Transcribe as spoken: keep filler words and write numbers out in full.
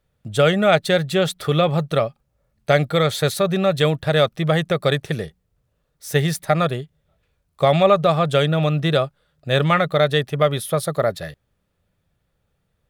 ଜୈନ ଆଚାର୍ଯ୍ୟ ସ୍ଥୂଲଭଦ୍ର ତାଙ୍କର ଶେଷଦିନ ଯେଉଁଠାରେ ଅତିବାହିତ କରିଥିଲେ, ସେହି ସ୍ଥାନରେ କମଲଦହ ଜୈନ ମନ୍ଦିର ନିର୍ମାଣ କରାଯାଇଥିବା ବିଶ୍ୱାସ କରାଯାଏ ।